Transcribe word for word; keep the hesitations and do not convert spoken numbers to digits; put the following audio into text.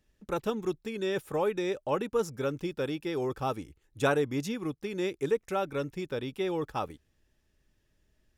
પ્રથમ વૃત્તિને ફ્રોઈડે ઓડિપસ ગ્રંથિ તરીકે ઓળખાવી જ્યારે બીજી વૃત્તિને ઇલેક્ટ્રા ગ્રંથિ તરીકે ઓળખાવી.